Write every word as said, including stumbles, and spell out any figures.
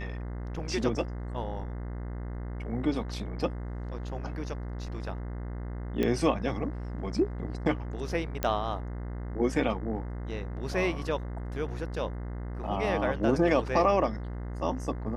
종교적 지도자? 어, 종교적 지도자? 어 종교적 지도자 예수 아니야 그럼? 뭐지? 누구야? 모세입니다. 모세라고. 예, 모세의 아, 기적 들어보셨죠? 그 홍해를 아 가른다는 그 모세가 모세. 파라오랑 싸웠었구나.